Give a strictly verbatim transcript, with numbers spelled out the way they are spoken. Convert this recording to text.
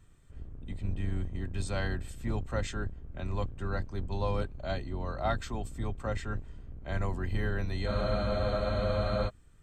You can do your desired fuel pressure and look directly below it at your actual fuel pressure. And over here in the uh,